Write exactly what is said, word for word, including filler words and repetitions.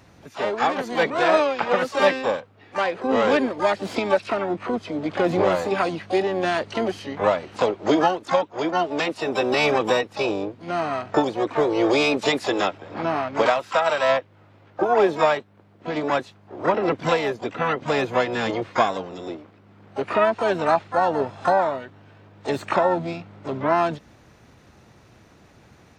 So I respect that. I respect that. Like, who right. wouldn't watch a team that's trying to recruit you because you right. want to see how you fit in that chemistry? Right. So we won't talk, we won't mention the name of that team. Nah. Who's recruiting you. We ain't jinxing nothing. Nah, nah. But outside of that, who is like pretty much, what are the players, the current players right now you follow in the league? The current players that I follow hard is Kobe, LeBron.